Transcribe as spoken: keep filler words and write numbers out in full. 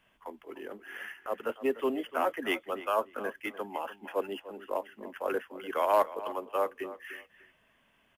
komponieren. Aber das wird so nicht dargelegt. Man sagt dann, es geht um Massenvernichtungswaffen im Falle vom Irak, oder man sagt, in